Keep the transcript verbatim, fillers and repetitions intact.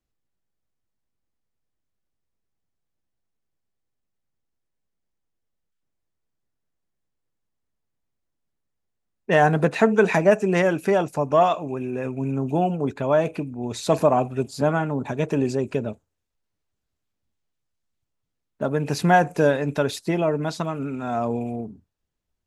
يعني بتحب الحاجات اللي هي فيها الفضاء وال- والنجوم والكواكب والسفر عبر الزمن والحاجات اللي زي كده. طب انت سمعت انترستيلر مثلا او